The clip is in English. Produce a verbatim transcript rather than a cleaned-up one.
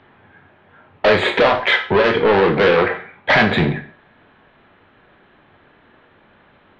I stopped right over there, panting.